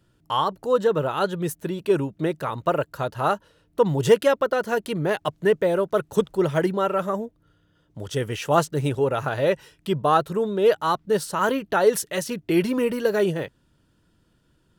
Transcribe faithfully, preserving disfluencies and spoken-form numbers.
आपको जब राजमिस्त्री के रूप में काम पर रखा था तो मुझे क्या पता था कि मैं अपने पैरों पर खुद कुल्हाड़ी मार रहा हूँ? मुझे विश्वास नहीं हो रहा है कि बाथरूम में आपने सारी टाइल्स ऐसी टेढ़ी मेढ़ी लगाई हैं।